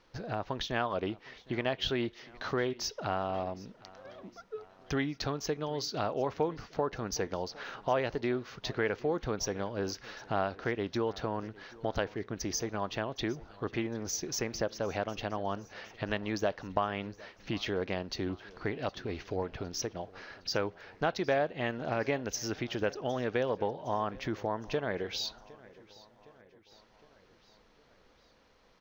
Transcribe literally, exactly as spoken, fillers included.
uh, functionality, you can actually create um, three tone signals uh, or four, four tone signals. All you have to do for, to create a four tone signal is uh, create a dual tone multi-frequency signal on channel two, repeating the same steps that we had on channel one, and then use that combine feature again to create up to a four tone signal. So not too bad, and uh, again, this is a feature that's only available on TrueForm generators.